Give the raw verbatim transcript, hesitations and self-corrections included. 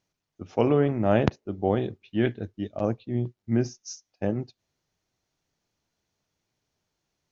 The following night, the boy appeared at the alchemist's tent.